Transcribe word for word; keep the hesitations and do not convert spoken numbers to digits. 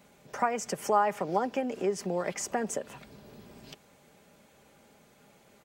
Price to fly from Lunken is more expensive.